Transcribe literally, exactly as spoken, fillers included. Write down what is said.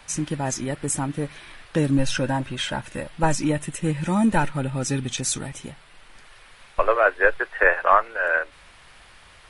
این که وضعیت به سمت قرمز شدن پیش رفته. وضعیت تهران در حال حاضر به چه صورتیه؟ حالا وضعیت تهران